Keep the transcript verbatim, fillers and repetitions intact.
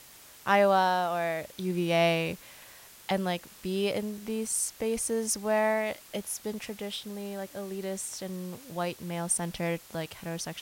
Iowa or U V A and like be in these spaces where it's been traditionally like elitist and white male centered, like heterosexual